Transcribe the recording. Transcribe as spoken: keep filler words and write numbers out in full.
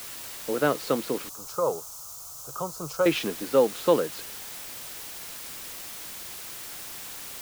or without some sort of control, the concentration of dissolved solids